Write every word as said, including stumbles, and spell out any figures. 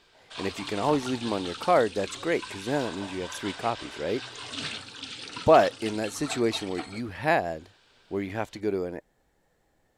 And if you can always leave them on your card, that's great, because then that means you have three copies, right? But in that situation where you had, where you have to go to an